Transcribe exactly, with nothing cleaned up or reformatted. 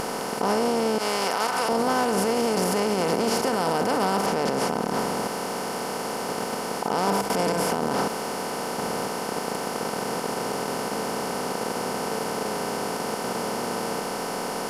Ay onlar zehir zehir. İçtin ama değil mi? Aferin sana. Aferin sana.